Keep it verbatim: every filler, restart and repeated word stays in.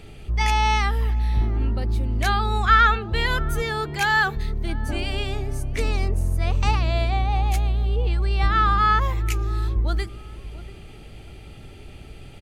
there, but you know I'm built to go the distance. Hey, here we are. Well, the